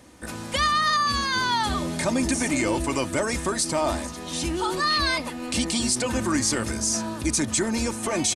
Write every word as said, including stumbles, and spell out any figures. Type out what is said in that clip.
Go! Coming to video for the very first time. Hold on! Kiki's Delivery Service. It's a journey of friendship.